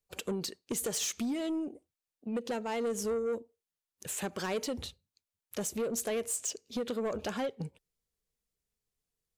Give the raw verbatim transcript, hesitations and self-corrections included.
Und ist das Spielen mittlerweile so verbreitet, dass wir uns da jetzt hier drüber unterhalten?